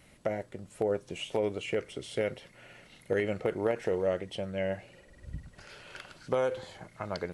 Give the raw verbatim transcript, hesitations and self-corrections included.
back and forth to slow the ship's ascent, or even put retro rockets in there. But I'm not going to